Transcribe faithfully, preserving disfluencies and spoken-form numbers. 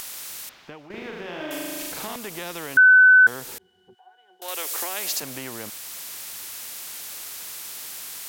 that we then come together and share the body and blood of Christ and be reminded